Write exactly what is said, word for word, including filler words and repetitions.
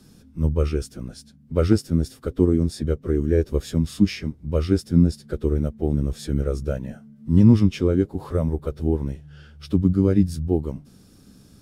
Но божественность, божественность, в которой он себя проявляет во всем сущем, божественность, которой наполнено все мироздание. Не нужен человеку храм рукотворный, чтобы говорить с Богом.